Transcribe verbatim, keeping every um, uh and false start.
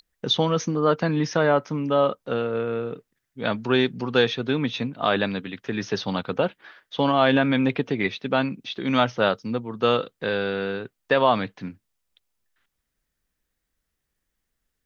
E, sonrasında zaten lise hayatımda e, yani burayı burada yaşadığım için ailemle birlikte lise sona kadar. Sonra ailem memlekete geçti. Ben işte üniversite hayatında burada e, devam ettim.